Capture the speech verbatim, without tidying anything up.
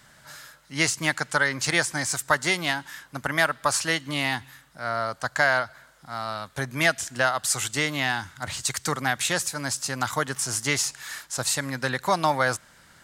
есть некоторые интересные совпадения. Например, последний э, такая, э, предмет для обсуждения архитектурной общественности находится здесь совсем недалеко. Новое